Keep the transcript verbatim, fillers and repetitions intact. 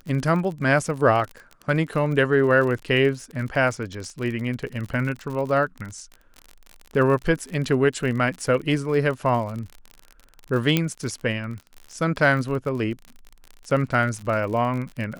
Entumbled mass of rock, honeycombed everywhere with caves and passages leading into impenetrable darkness. There were pits into which we might so easily have fallen, ravines to span, sometimes with a leap, sometimes by a long and